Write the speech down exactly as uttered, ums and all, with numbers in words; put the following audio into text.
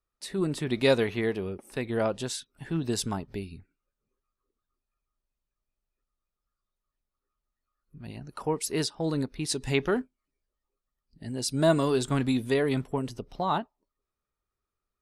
two and two together here to figure out just who this might be. But yeah, the corpse is holding a piece of paper, and this memo is going to be very important to the plot.